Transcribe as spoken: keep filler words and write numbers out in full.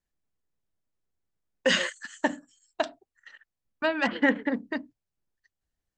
Va bene.